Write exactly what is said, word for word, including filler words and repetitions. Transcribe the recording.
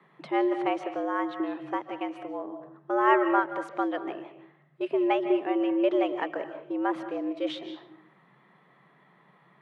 turned the face of the large mirror flat against the wall, while I remarked despondently, "You can make me only middling ugly. You must be a magician."